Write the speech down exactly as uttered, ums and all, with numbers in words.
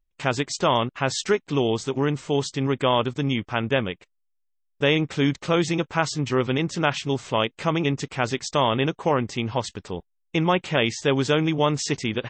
Kazakhstan has strict laws that were enforced in regard of the new pandemic. They include closing a passenger of an international flight coming into Kazakhstan in a quarantine hospital. In my case, there was only one city that